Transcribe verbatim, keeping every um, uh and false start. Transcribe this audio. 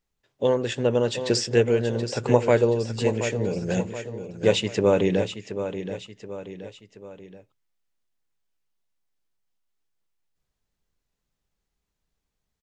Onun dışında ben açıkçası De Bruyne'nin takıma faydalı olabileceğini düşünmüyorum ya. Yaş itibariyle. Yaş itibariyle. Yaş itibariyle. Yaş itibariyle.